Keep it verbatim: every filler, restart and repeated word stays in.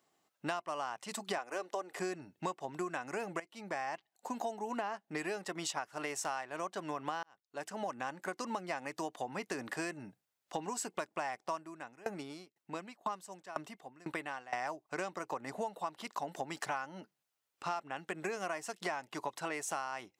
น่าประหลาดที่ทุกอย่างเริ่มต้นขึ้นเมื่อผมดูหนังเรื่อง Breaking Bad คุณคงรู้นะในเรื่องจะมีฉากทะเลทรายและรถจำนวนมากและทั้งหมดนั้นกระตุ้นบางอย่างในตัวผมให้ตื่นขึ้นผมรู้สึกแปลกๆตอนดูหนังเรื่องนี้เหมือนมีความทรงจำที่ผมลืมไปนานแล้วเริ่มปรากฏในห้วงความคิดของผมอีกครั้งภาพนั้นเป็นเรื่องอะไรสักอย่างเกี่ยวกับทะเลทราย